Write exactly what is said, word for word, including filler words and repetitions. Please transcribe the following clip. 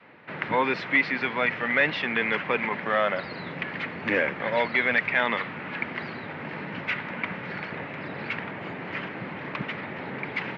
All the species of life are mentioned in the Padma Purana. Yeah. All given account of.